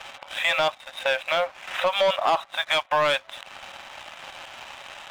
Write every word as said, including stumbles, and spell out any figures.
vierundachtzig safe, ne? fünfundachtziger Bright.